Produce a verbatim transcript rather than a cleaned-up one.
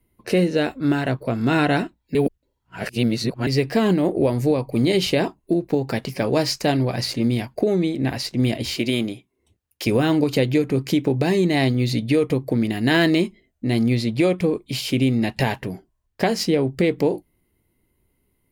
keza mara kwa mara ni uwezekano wa mvua kunyesha upo katika wastani wa asilimia kumi na asilimia ishirini. Kiwango cha joto kipo baina ya nyuzi joto kumi na nane na nyuzi joto ishirini na tatu. Kasi ya upepo